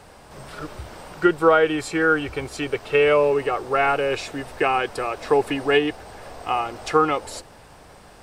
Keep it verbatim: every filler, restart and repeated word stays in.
good varieties here. You can see the kale, we got radish, we've got uh, trophy rape, uh, turnips.